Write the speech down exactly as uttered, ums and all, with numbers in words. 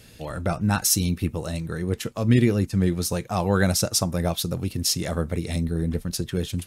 or about not seeing people angry, which immediately to me was like, oh, we're going to set something up so that we can see everybody angry in different situations.